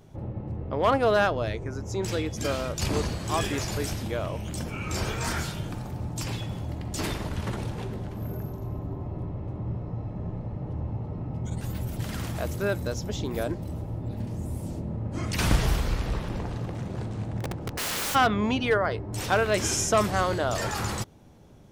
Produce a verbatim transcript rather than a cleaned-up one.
I want to go that way, because it seems like it's the most obvious place to go. That's the, that's the machine gun. Ah, meteorite. How did I somehow know?